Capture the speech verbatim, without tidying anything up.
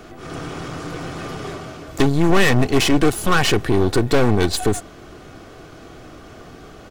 The U N issued a flash appeal to donors for